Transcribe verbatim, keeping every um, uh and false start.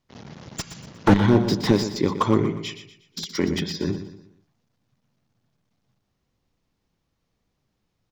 "I had to test your courage," the stranger said.